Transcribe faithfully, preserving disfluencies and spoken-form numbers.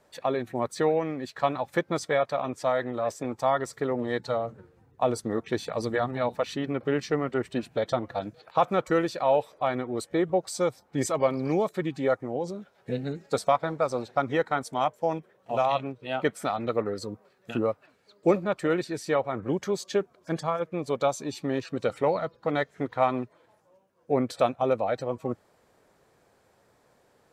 alle Informationen. Ich kann auch Fitnesswerte anzeigen lassen, Tageskilometer, alles mögliche. Also wir haben hier auch verschiedene Bildschirme, durch die ich blättern kann. Hat natürlich auch eine U S B-Buchse, die ist aber nur für die Diagnose mhm. des Fachhändlers. Also ich kann hier kein Smartphone okay. laden, ja. gibt es eine andere Lösung ja. für. Und natürlich ist hier auch ein Bluetooth-Chip enthalten, sodass ich mich mit der Flow-App connecten kann und dann alle weiteren Funktionen